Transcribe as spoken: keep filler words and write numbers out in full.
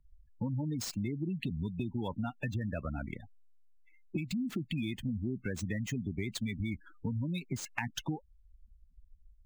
उन्होंने स्लेवरी के मुद्दे को अपना एजेंडा बना लिया। अठारह सौ अट्ठावन में हुए प्रेसिडेंशियल डिबेट्स में भी उन्होंने इस एक्ट को